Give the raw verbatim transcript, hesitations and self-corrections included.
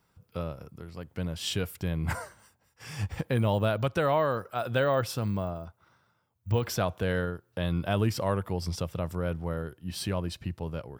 uh, there's like been a shift in in all that. But there are uh, there are some uh, books out there and at least articles and stuff that I've read where you see all these people that were